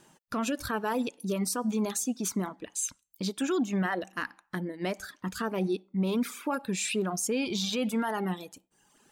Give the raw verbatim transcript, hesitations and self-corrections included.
Quand je travaille, il y a une sorte d'inertie qui se met en place. J'ai toujours du mal à, à me mettre à travailler, mais une fois que je suis lancée, j'ai du mal à m'arrêter.